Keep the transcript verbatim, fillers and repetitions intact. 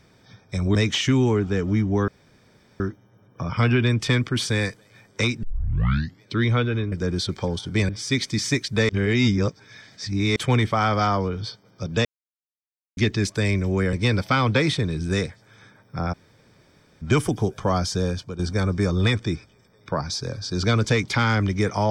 and we'll make sure that we work one hundred ten percent, eight, three hundred that is supposed to be. And sixty-six days, see, twenty-five hours a day, get this thing to where, again, the foundation is there. Uh, difficult process, but it's going to be a lengthy process. It's going to take time to get all